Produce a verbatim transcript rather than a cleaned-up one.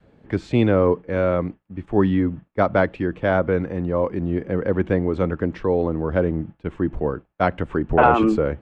casino um, before you got back to your cabin and y'all and you everything was under control and we're heading to Freeport, back to Freeport, um, I should say.